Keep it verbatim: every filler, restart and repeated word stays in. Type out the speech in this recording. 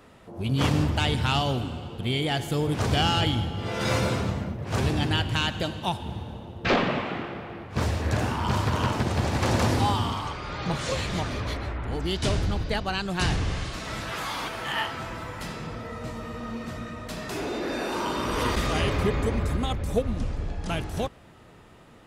วิญญาณไตเฮาเปรียโซริกายเรื่องอนาถาจังอ๋อមកមកអូវាចូលក្នុងផ្ទះបារាំងនោះហើយតែភាពរំខានធំដែលថត់